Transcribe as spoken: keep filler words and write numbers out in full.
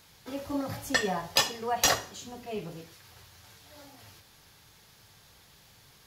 لكم الاختيار، كل واحد شنو كيبغي.